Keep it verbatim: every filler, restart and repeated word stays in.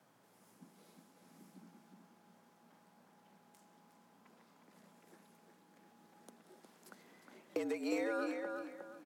In the year